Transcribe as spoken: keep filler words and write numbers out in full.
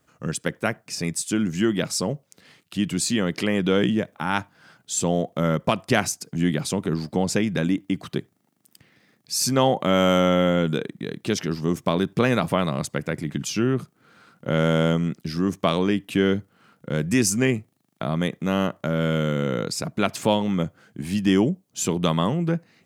un spectacle qui s'intitule Vieux garçon, qui est aussi un clin d'œil à son euh, podcast Vieux garçon que je vous conseille d'aller écouter. Sinon, euh, de, qu'est-ce que je veux vous parler de plein d'affaires dans le spectacle et culture. Euh, je veux vous parler que euh, Disney a maintenant euh, sa plateforme vidéo sur demande